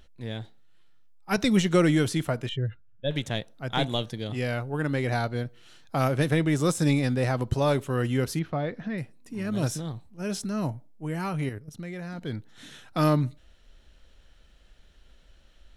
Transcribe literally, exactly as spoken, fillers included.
Yeah. I think we should go to a U F C fight this year. That'd be tight. I think, I'd love to go. Yeah, we're going to make it happen. Uh, if, if anybody's listening and they have a plug for a U F C fight, hey, D M Let us. us know. Let us know. We're out here. Let's make it happen. Um,